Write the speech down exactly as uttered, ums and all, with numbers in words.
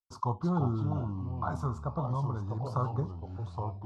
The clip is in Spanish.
telescopio, el... Ay, se me escapa el nombre, James Arke.